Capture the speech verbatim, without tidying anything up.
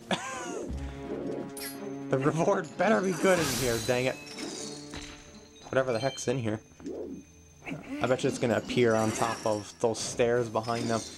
The reward better be good in here, dang it. Whatever the heck's in here. I bet you it's gonna appear on top of those stairs behind them.